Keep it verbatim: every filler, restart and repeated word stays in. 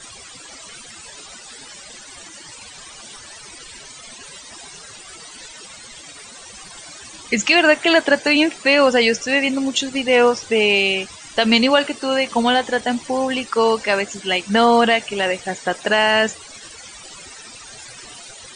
Es que verdad que la trata bien feo, o sea, yo estuve viendo muchos videos de, también igual que tú, de cómo la trata en público, que a veces la ignora, que la deja hasta atrás.